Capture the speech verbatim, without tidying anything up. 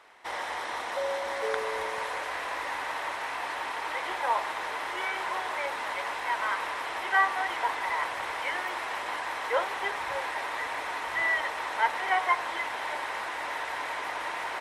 よんじゅっぷん発普通枕崎行きです。